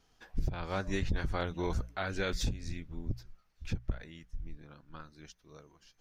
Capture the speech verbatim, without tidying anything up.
فقط یک نفر گفت: "عجب چیزی بود که بعید می دونم منظورش دلار باشه."